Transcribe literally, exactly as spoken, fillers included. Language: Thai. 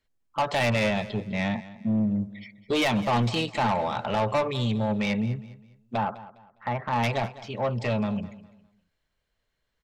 เข้าใจเลยอ่ะจุดเนี้ยอืมคืออย่างตอนที่เก่าอ่ะเราก็มีโมเมนต์แบบคล้ายๆกับที่อ้นเจอมาเหมือนกัน